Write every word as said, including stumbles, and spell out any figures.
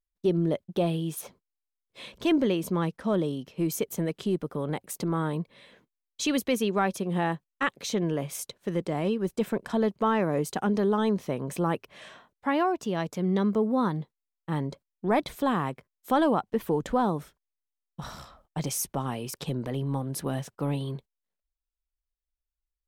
Gimlet gaze. Kimberly's my colleague who sits in the cubicle next to mine. She was busy writing her action list for the day with different coloured biros to underline things like priority item number one and red flag, follow up before twelve. Oh, I despise Kimberly Monsworth Green.